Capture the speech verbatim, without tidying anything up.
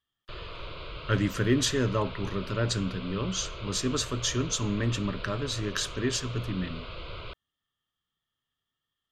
A diferència d'autoretrats anteriors, les seves faccions són menys marcades i expressa patiment.